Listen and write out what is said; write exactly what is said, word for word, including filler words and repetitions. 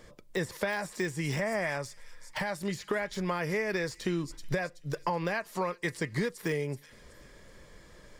as fast as he has, has me scratching my head as to that on that front, it's a good thing.